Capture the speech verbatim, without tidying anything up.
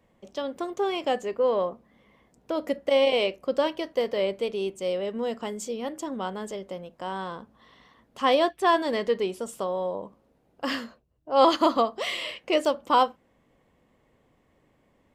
좀 통통해가지고 또 그때 고등학교 때도 애들이 이제 외모에 관심이 한창 많아질 때니까 다이어트 하는 애들도 있었어. 어, 그래서 밥,